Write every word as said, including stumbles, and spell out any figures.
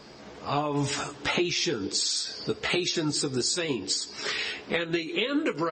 of patience, the patience of the saints. And the end of